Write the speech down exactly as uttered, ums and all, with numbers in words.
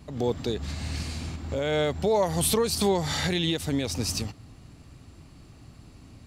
Работы по устройству рельефа местности.